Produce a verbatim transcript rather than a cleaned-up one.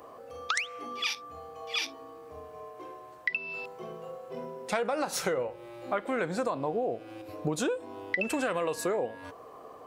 잘 말랐어요. 알코올 냄새도 안 나고. 뭐지? 엄청 잘 말랐어요.